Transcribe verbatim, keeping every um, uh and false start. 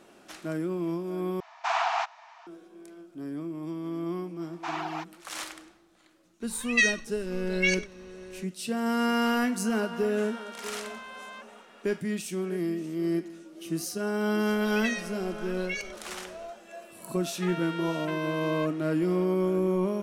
نیامدی به صورتت کی چنگ زده، به پیشونیت کی سنگ زده، خوشی به ما نیامدی.